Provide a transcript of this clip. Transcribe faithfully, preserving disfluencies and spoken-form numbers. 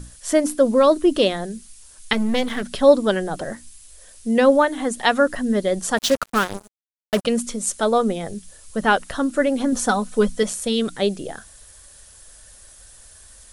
Since the world began, and men have killed one another, no one has ever committed such a crime against his fellow man without comforting himself with this same idea.